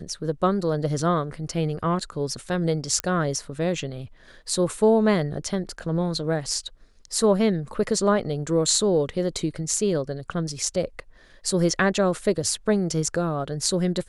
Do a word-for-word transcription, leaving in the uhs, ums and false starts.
with a bundle under his arm containing articles of feminine disguise for Virginie, saw four men attempt Clément's arrest, saw him, quick as lightning, draw a sword hitherto concealed in a clumsy stick, saw his agile figure spring to his guard, and saw him defend